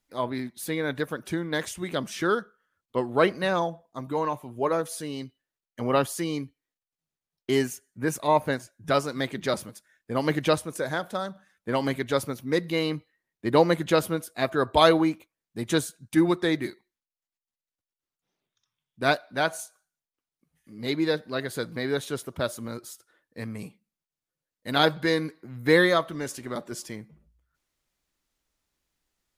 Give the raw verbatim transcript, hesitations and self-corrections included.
I'll be singing a different tune next week, I'm sure. But right now, I'm going off of what I've seen. And what I've seen is this offense doesn't make adjustments. They don't make adjustments at halftime. They don't make adjustments mid-game. They don't make adjustments after a bye week. They just do what they do. That That's maybe that, like I said, maybe that's just the pessimist in me. And I've been very optimistic about this team.